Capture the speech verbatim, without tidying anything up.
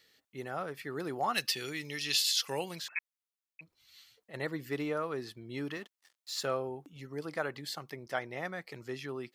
you know, if you really wanted to, and you're just scrolling, and every video is muted. So you really got to do something dynamic and visually